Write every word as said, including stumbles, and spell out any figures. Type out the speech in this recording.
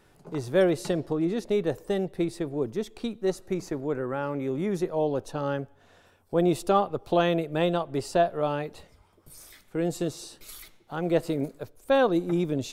is very simple. You just need a thin piece of wood. Just keep this piece of wood around. You'll use it all the time. When you start the plane, it may not be set right. For instance, I'm getting a fairly even